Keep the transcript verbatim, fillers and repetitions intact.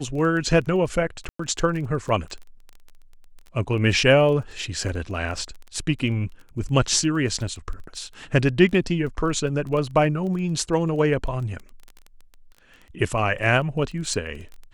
words had no effect towards turning her from it. "Uncle Michel," she said at last, speaking with much seriousness of purpose, and a dignity of person that was by no means thrown away upon him, "if I am what you say,